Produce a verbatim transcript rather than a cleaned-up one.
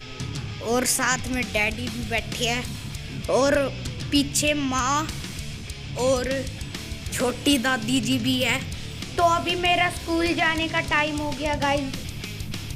और साथ में डैडी भी बैठे हैं और पीछे माँ और छोटी दादी जी भी है। तो अभी मेरा स्कूल जाने का टाइम हो गया गाइस।